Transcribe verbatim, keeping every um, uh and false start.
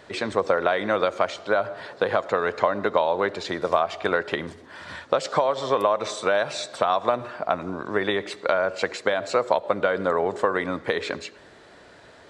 With their line or their fistula, they have to return to Galway to see the vascular team. This causes a lot of stress travelling, and really uh, it's expensive up and down the road for renal patients.